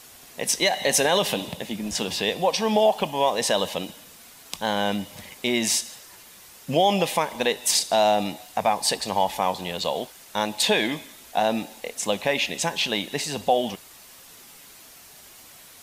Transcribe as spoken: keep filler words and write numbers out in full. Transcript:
It's, yeah, it's an elephant, if you can sort of see it. What's remarkable about this elephant um, is, one, the fact that it's um, about six and a half thousand years old, and two, um, its location. It's actually, this is a boulder.